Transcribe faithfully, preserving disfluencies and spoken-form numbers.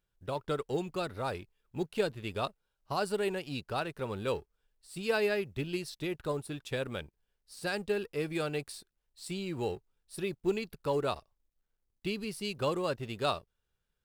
doctor Omkar Roy ముఖ్య అతిథిగా హాజరైన ఈ కార్యక్రమంలో CII Delhi state council chairman, శాంటెల్ avionics CEO Shri Puneeth Kaura, TBC గౌరవ అతిథిగా